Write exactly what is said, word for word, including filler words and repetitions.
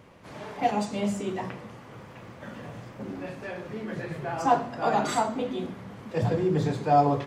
herrasmies siitä. Tästä viimeisestä saat, ota, saat mikin. Tästä viimeisestä aloittaa.